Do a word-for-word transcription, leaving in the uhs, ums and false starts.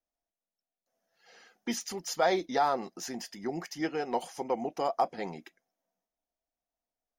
Bis zu zwei Jahren sind die Jungtiere noch von der Mutter abhängig.